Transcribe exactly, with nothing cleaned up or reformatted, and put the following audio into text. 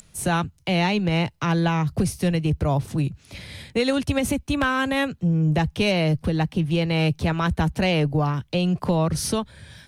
è, ahimè, alla questione dei profughi. Nelle ultime settimane, da che quella che viene chiamata tregua è in corso,